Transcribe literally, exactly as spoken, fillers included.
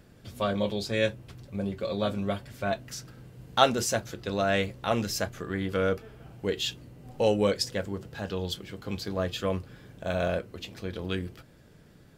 fire models here, and then you've got eleven rack effects and a separate delay and a separate reverb, which all works together with the pedals, which we'll come to later on, uh, which include a loop.